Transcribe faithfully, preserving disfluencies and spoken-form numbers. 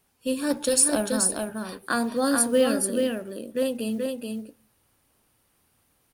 He had He just had just arrived arrived and was and was wearily wearily bringing bringing